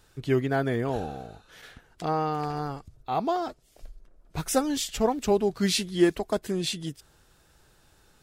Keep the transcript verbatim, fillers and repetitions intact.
기억이 나네요. 아, 아마 박상은 씨처럼 저도 그 시기에 똑같은 시기